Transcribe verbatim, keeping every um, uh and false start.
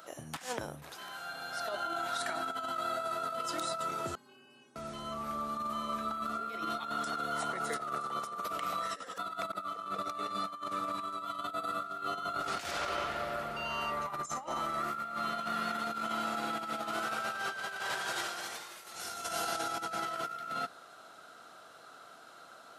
I don't know. Scalpel? Scalpel. Pizzers? I'm getting hot. Spritzer.